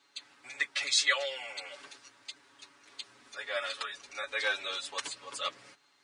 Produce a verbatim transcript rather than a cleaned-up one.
Nication. That guy knows what he's, that guy knows what's what's up.